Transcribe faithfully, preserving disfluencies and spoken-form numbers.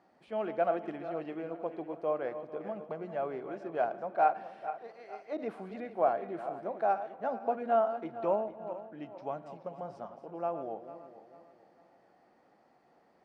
Si on les gars avec télévision, j'ai vu nous compte compte écoute, moi on peut bien oui, on sait bien. Donc et des fous virer quoi, et des fous. Donc il y a un quoi bien et dans les joints typiquement ça. On doit là où